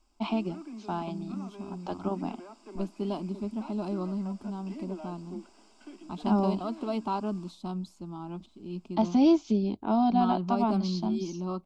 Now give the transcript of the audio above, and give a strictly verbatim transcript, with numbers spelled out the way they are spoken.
حاجة، فيعني مش مع التجربة يعني. بس لا دي فكرة حلوة، اي والله ممكن اعمل كده فعلا، عشان كمان اه قلت بقى يتعرض للشمس، ما اعرفش ايه كده، اساسي. اه لا مع لا طبعا الفيتامين دي الشمس. اللي هو